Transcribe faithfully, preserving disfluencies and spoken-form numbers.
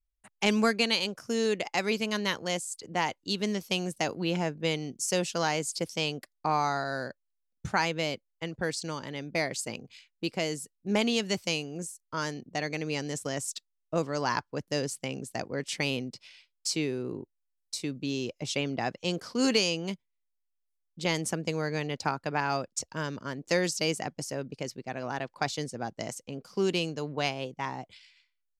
And we're going to include everything on that list, that even the things that we have been socialized to think are private and personal and embarrassing, because many of the things on that are going to be on this list overlap with those things that we're trained to to be ashamed of, including, Jen, something we're going to talk about um, on Thursday's episode, because we got a lot of questions about this, including the way that